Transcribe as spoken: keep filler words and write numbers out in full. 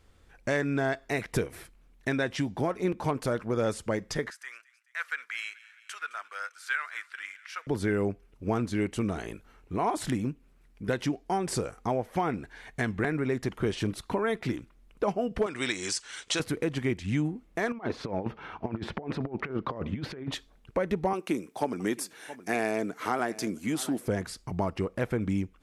and uh, active, and that you got in contact with us by texting F N B to the number zero eight three, zero zero zero, one zero two nine. Lastly, that you answer our fun and brand-related questions correctly. The whole point really is just to educate you and myself on responsible credit card usage by debunking common myths and highlighting useful facts about your F N B